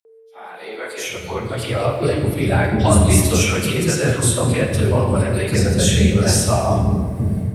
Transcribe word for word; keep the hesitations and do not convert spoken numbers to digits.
Pár évek, és akkor majd kialakul egy világ. Az biztos, hogy kétezer-huszonkettő valóban emlékezetes év lesz a